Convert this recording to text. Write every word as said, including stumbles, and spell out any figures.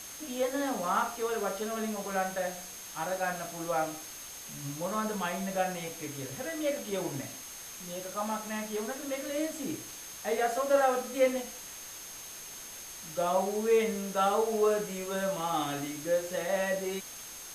කියන වාක්‍යවල වචන වලින් ඔයගලන්ට අරගන්න පුළුවන් මොනවද මයින්ඩ් ගන්න එක කියලා. හැබැයි මේක කියවුන්නේ නැහැ. මේක කමක් නැහැ කියවුනට මේක ලේසි. ඇයි යසෝදරාවට කියන්නේ? ගව්වෙන් ගව්ව දිව මාලිග සෑදේ